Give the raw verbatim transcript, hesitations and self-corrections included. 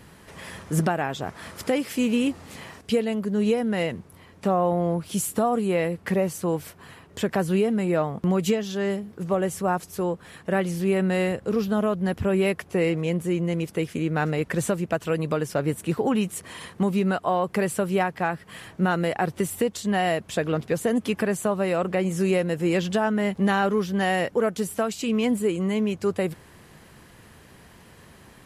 z baraża. W tej chwili pielęgnujemy tą historię Kresów, przekazujemy ją młodzieży w Bolesławcu, realizujemy różnorodne projekty, między innymi w tej chwili mamy Kresowi Patroni Bolesławieckich Ulic, mówimy o kresowiakach, mamy artystyczne, przegląd piosenki kresowej, organizujemy, wyjeżdżamy na różne uroczystości i między innymi tutaj